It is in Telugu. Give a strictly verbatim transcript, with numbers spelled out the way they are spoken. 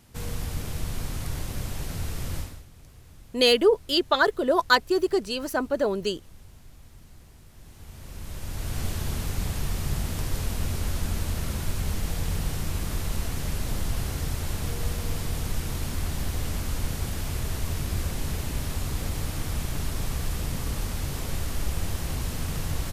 నేడు ఈ పార్కులో అత్యధిక జీవసంపద ఉంది.